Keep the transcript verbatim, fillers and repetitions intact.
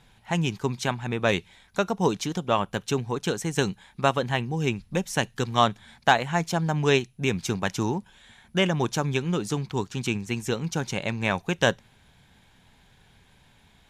hai nghìn không trăm hai mươi bảy, các cấp hội chữ thập đỏ tập trung hỗ trợ xây dựng và vận hành mô hình bếp sạch cơm ngon tại hai trăm năm mươi điểm trường bán trú. Đây là một trong những nội dung thuộc chương trình dinh dưỡng cho trẻ em nghèo khuyết tật.